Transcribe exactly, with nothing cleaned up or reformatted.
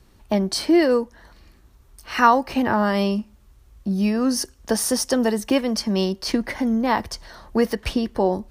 And two, how can I use the system that is given to me to connect with the people